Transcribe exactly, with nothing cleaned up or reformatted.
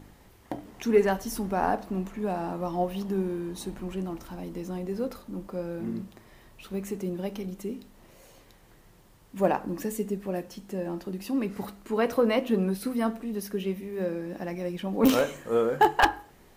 tous les artistes sont pas aptes non plus à avoir envie de se plonger dans le travail des uns et des autres. Donc euh, mmh. je trouvais que c'était une vraie qualité. Voilà, donc ça c'était pour la petite euh, introduction. Mais pour, pour être honnête, je ne me souviens plus de ce que j'ai vu euh, à la Galerie Chambon. Ouais, ouais, ouais.